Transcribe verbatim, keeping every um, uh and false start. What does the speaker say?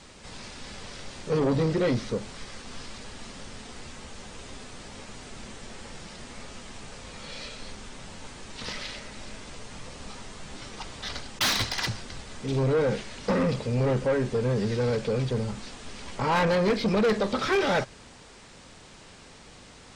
여기 오뎅들에 있어. 이거를 국물을 버릴 때는 여기다가 이렇게 얹어놔. 아, 난 역시 머리에 똑똑한가.